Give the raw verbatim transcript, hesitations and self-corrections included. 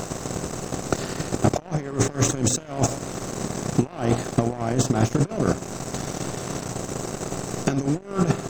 Now, Paul here refers to himself like a wise master builder. And the word